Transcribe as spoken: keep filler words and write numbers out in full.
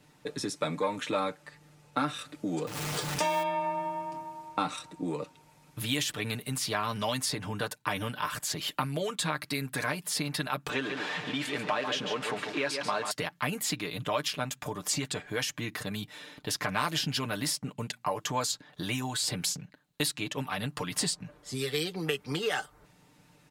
Es ist beim Gongschlag acht Uhr. acht Uhr. Wir springen ins Jahr neunzehnhunderteinundachtzig. Am Montag, den dreizehnten April, lief im Bayerischen Rundfunk erstmals der einzige in Deutschland produzierte Hörspielkrimi des kanadischen Journalisten und Autors Leo Simpson. Es geht um einen Polizisten. Sie reden mit mir.